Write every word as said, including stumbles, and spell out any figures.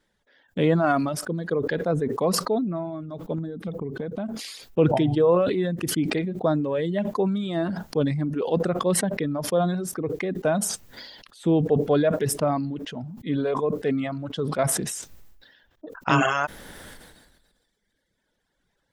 Ella nada más come croquetas de Costco, no, no come de otra croqueta, porque yo identifiqué que cuando ella comía, por ejemplo, otra cosa que no fueran esas croquetas, su popó le apestaba mucho y luego tenía muchos gases. Ah.